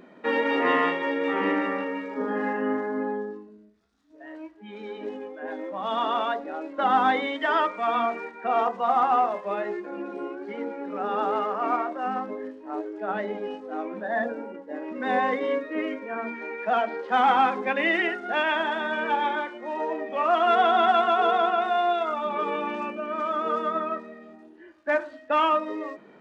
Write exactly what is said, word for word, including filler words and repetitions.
Pescado